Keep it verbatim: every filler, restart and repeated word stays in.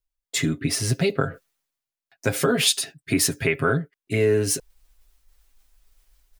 two pieces of paper. The first piece of paper is